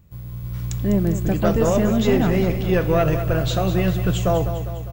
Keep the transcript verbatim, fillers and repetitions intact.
É, mas está acontecendo geral. Vem aqui agora recuperar salve, pessoal.